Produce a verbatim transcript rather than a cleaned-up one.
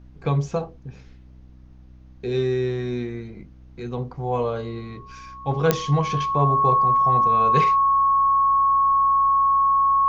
comme ça. Et, et donc voilà. Et, en vrai, je, moi, je cherche pas beaucoup à comprendre euh, des,